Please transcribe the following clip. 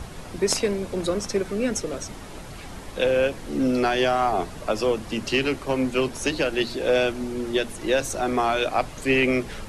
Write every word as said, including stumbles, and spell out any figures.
ein bisschen umsonst telefonieren zu lassen? Äh, naja, also die Telekom wird sicherlich ähm, jetzt erst einmal abwägen,